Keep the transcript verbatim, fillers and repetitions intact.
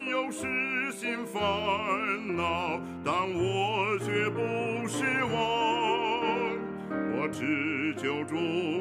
有实心烦恼，但我却不失望，我只求主。